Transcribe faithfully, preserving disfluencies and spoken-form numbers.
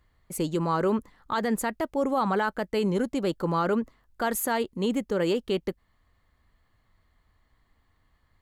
செய்யுமாறும், அதன் சட்டப்பூர்வ அமலாக்கத்தை நிறுத்தி வைக்குமாறும் கர்சாய் நீதித்துறையை கேட்டுக்